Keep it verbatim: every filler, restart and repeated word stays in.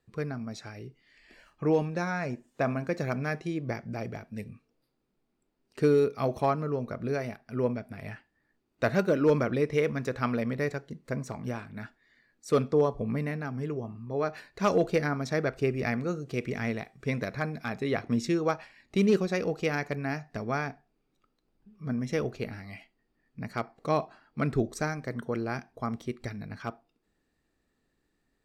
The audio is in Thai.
เพื่อนำมาใช้รวมได้แต่มันก็จะทำหน้าที่แบบใดแบบหนึ่งคือเอาค้อนมารวมกับเลื่อยอะรวมแบบไหนอะแต่ถ้าเกิดรวมแบบเละเทะมันจะทำอะไรไม่ได้ทั้งทั้งสองอย่างนะส่วนตัวผมไม่แนะนำให้รวมเพราะว่าถ้า โอ เค อาร์ มาใช้แบบ เค พี ไอ มันก็คือ เค พี ไอ แหละเพียงแต่ท่านอาจจะอยากมีชื่อว่าที่นี่เขาใช้ โอ เค อาร์ กันนะแต่ว่ามันไม่ใช่ โอ เค อาร์ ไงนะครับก็มันถูกสร้างกันคนละความคิดกันนะครับ